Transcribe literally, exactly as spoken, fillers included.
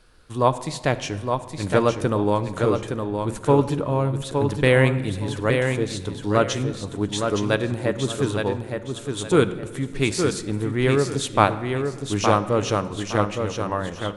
of lofty stature, lofty enveloped stature, in a long enveloped coat, in a long with folded coat, arms, folded and bearing arms, in his right fist a bludgeon of which the leaden head was visible, stood a few paces in the rear of the spot where Jean Valjean was crouching.